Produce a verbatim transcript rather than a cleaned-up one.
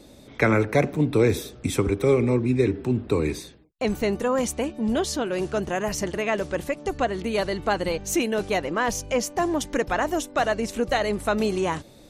Canalcar punto es y sobre todo no olvide el punto es. En Centro Oeste no solo encontrarás el regalo perfecto para el Día del Padre, sino que además estamos preparados para disfrutar en familia.